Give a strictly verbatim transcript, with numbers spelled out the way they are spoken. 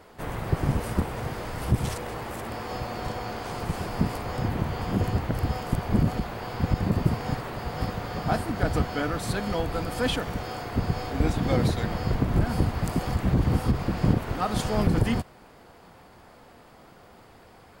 I think that's a better signal than the Fisher. It is a better signal. Yeah. Not as strong as the deep.